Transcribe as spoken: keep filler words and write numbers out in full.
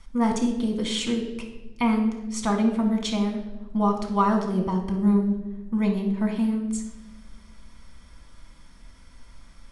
Letty gave a shriek and, starting from her chair, walked wildly about the room, wringing her hands.